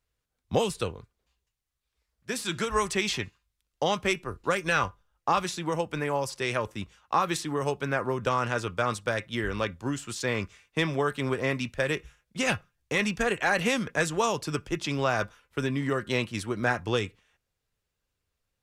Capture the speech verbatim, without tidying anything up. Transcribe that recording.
Most of them. This is a good rotation on paper right now. Obviously, we're hoping they all stay healthy. Obviously, we're hoping that Rodon has a bounce-back year. And like Bruce was saying, him working with Andy Pettitte, yeah, Andy Pettitte, add him as well to the pitching lab for the New York Yankees with Matt Blake.